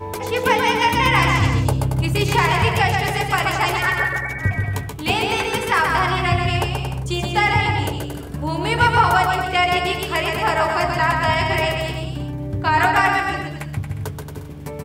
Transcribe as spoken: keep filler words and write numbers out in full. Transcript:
किसी शारीरिक कष्ट से परेशानी, लेन देन में सावधानी रखें, चिंता रहेगी। भूमि व भवन इत्यादि की खरीद फरोख्त लाभदायक रहेगी। कारोबार में